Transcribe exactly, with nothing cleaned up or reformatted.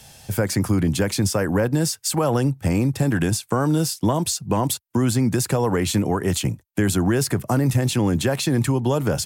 Effects include injection site redness, swelling, pain, tenderness, firmness, lumps, bumps, bruising, discoloration, or itching. There's a risk of unintentional injection into a blood vessel.